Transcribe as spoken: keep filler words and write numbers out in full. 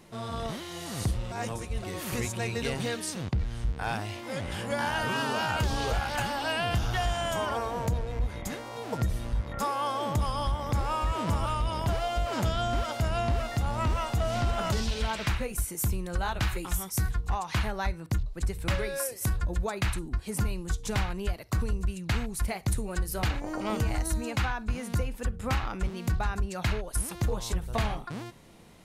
I think it fits like little Kim's. I places, seen a lot of faces. Uh-huh. Oh hell, I even f with different races. A white dude, his name was John. He had a Queen Bee Rules tattoo on his arm. He asked me if I'd be his day for the prom, and he'd buy me a horse, a Porsche, and a farm.